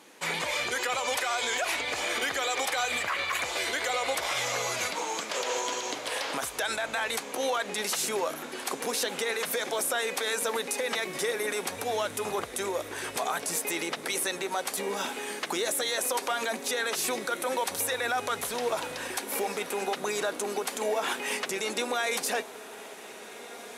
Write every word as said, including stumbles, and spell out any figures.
My standard alipua dilishua kupusha geli vepo saipeza retain ya geli lipua tungotua ma artist ilipise ndi matua kuyesa yeso panga nchele shuka tungo psele la patua fumbi tungo bwira tungotua tilindi mwaicha